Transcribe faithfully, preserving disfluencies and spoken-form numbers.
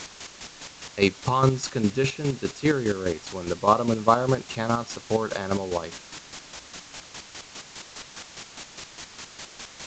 A pond's condition deteriorates when the bottom environment cannot support animal life.